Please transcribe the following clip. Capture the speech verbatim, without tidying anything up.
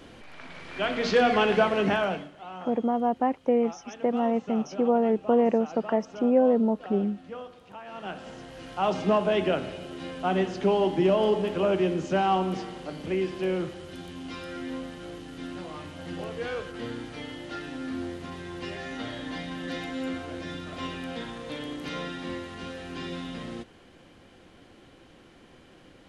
Formaba parte del sistema defensivo del poderoso castillo de Mocklin. Aus Norwegen, and it's called the Old Nickelodeon Sound, and please do. Come on, all of you.